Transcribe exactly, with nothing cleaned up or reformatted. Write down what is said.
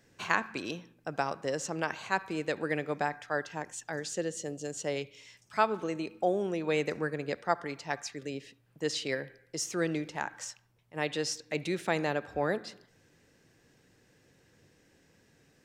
happy about this. I'm not happy that we're going to go back to our tax, our citizens and say, probably the only way that we're going to get property tax relief this year is through a new tax. And I just, I do find that abhorrent.